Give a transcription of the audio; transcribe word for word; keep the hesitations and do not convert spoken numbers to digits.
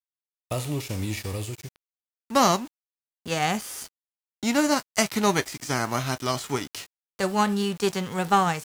Послушаем еще разочек. Mum? Yes? You know that economics exam I had last week? The one you didn't revise